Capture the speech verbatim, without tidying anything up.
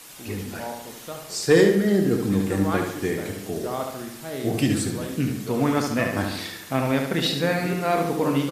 現代生命力の現代って結構大きいですよね、うん、と思いますね、はい、あのやっぱり自然があるところに